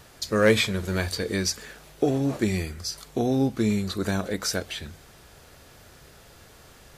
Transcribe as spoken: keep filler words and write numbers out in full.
inspiration of the metta is all beings, all beings without exception.